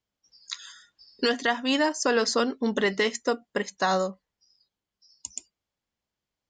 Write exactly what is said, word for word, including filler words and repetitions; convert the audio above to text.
Nuestras vidas solo son un pretexto prestado.